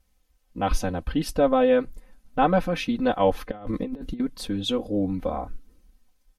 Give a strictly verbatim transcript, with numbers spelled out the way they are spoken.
Nach seiner Priesterweihe nahm er verschiedene Aufgaben in der Diözese Rom wahr.